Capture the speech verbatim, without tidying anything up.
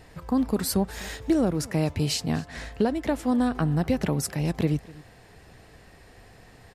конкурсу «Белорусская песня». Для микрофона Анна Петровская. Привет.